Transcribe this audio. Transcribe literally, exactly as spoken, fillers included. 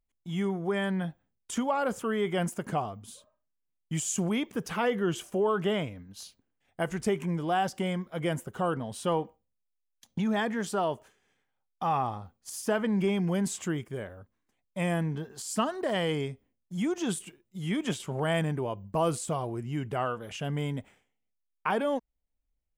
you win two out of three against the Cubs. You sweep the Tigers four games after taking the last game against the Cardinals. So you had yourself a seven-game win streak there. And Sunday, you just you just ran into a buzzsaw with Yu Darvish. I mean, I don't